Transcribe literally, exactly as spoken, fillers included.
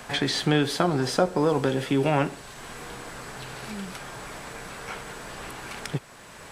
Actually smooth some of this up a little bit if you want.